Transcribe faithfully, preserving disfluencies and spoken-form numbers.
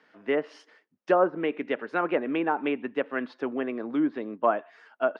this does make a difference. Now, again, it may not make the difference to winning and losing, but uh,